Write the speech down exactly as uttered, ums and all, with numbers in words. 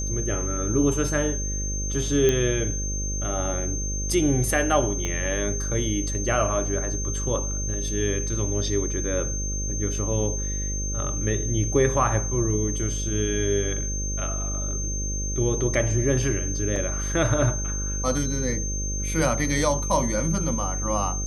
怎么讲呢？如果说三就是呃近三到五年可以成家的话，我觉得还是不错的。但是这种东西，我觉得有时候呃没你规划，还不如就是呃多多赶紧去认识人之类的。啊，对对对，是啊，这个要靠缘分的嘛，是吧？